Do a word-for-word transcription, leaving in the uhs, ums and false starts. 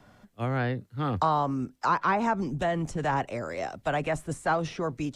All right. Huh. Um, I, I haven't been to that area, but I guess the South Shore Beach